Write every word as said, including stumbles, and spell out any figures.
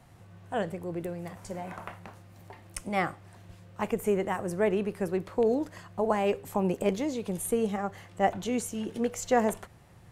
I don't think we'll be doing that today. Now, I could see that that was ready because we pulled away from the edges. You can see how that juicy mixture has